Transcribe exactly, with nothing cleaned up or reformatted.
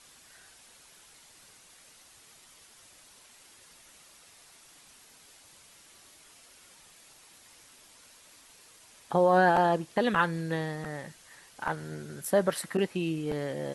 هو بيتكلم عن عن سايبر سيكيورتي